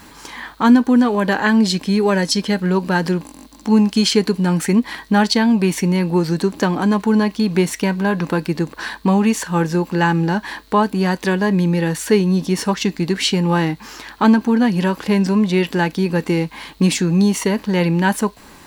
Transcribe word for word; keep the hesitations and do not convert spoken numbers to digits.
Annapurna wada ang jiki wara chikep lok badur pun ki shetup nangsin narchang besine gozutup tang Annapurna ki base camp la dupa kitup Maurice Herzog lamla pod yatra la mimira saingi ki sokshu kitup shenwae Annapurna hirak lenzum jert laki gate nishu ngi sek lerim nasok